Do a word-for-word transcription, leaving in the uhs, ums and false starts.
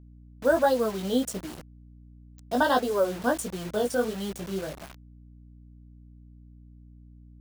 we're right where we need to be. It might not be where we want to be, but it's where we need to be right now.